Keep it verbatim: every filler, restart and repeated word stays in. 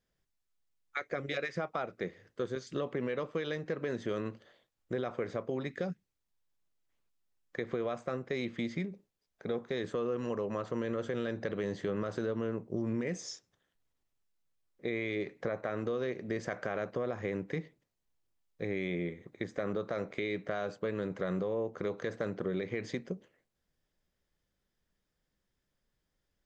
a cambiar esa parte. Entonces, lo primero fue la intervención de la fuerza pública, que fue bastante difícil. Creo que eso demoró más o menos en la intervención más de un mes, eh, tratando de, de sacar a toda la gente, eh, estando tanquetas, bueno, entrando, creo que hasta entró el ejército.